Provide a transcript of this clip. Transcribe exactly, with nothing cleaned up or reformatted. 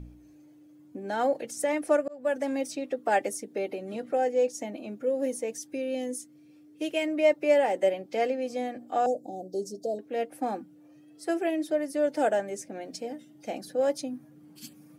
Now it's time for Gokbar Demirci to participate in new projects and improve his experience. He can be appear either in television or on digital platform. So friends, what is your thought on this comment here? Thanks for watching.